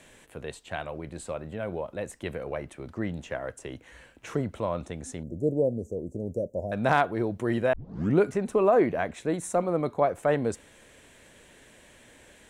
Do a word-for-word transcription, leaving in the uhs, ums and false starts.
for this channel, we decided, you know what, let's give it away to a green charity. Tree planting seemed a good one. We thought we can all get behind that. We all breathe out. We looked into a load, actually. Some of them are quite famous.